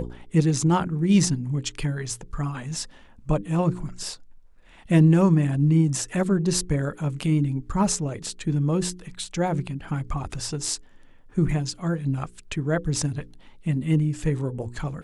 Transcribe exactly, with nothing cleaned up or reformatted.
It is not reason which carries the prize, but eloquence. And no man needs ever despair of gaining proselytes to the most extravagant hypothesis, who has art enough to represent it in any favorable color.